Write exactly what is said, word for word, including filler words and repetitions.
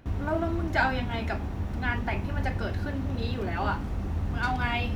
แล้วแล้วมึงจะเอายังไงกับงานแต่งที่มันจะเกิดขึ้นพรุ่งนี้อยู่แล้วอ่ะมึงเอาไง